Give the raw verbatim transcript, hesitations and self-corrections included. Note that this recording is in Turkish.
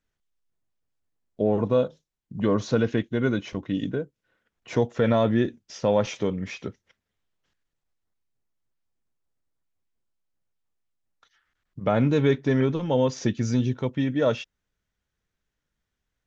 Orada görsel efektleri de çok iyiydi. Çok fena bir savaş dönmüştü. Ben de beklemiyordum ama sekizinci kapıyı bir